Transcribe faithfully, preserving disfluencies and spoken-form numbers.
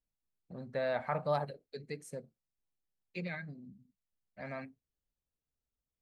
وانت حركة واحدة ممكن تكسب كده يعني. انا